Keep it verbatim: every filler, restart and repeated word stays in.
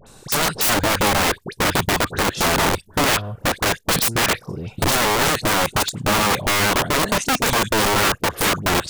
Uh, phonetically. Yeah, originally, it's very hard. I think it would be a preferred word